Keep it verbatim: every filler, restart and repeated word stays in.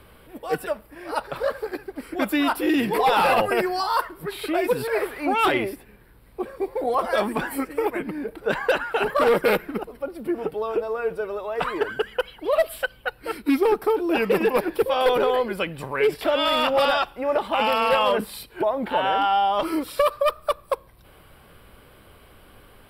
What it's, the fuck? It's E T Wow. What do you want? For Jesus Christ. What? A bunch of people blowing their loads over little aliens. What? He's all cuddly in the phone home. He's like dripped. He's cuddling. You want to you want to hug him? You don't want to spunk on him.